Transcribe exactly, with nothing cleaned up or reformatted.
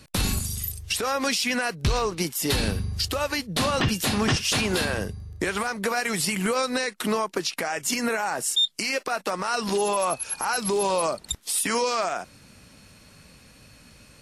Что, мужчина, долбите? Что вы долбите, мужчина? Я же вам говорю, зеленая кнопочка один раз. И потом алло, алло. Все.